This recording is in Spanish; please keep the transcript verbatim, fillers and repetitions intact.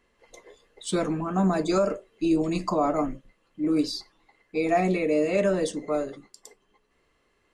Su hermano mayor y único varón, Luis, era el heredero de su padre.